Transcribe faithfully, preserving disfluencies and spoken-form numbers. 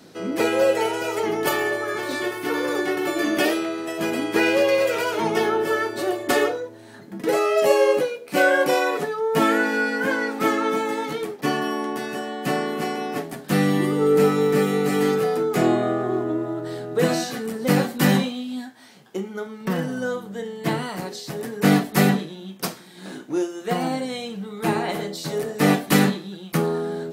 In the middle of the night, she left me. Well, that ain't right, and she left me.